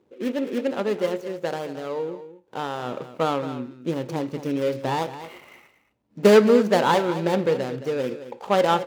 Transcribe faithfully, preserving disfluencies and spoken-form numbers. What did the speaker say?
even even other dancers that I know uh, from, you know, ten, fifteen years back, there are moves that I remember them doing quite often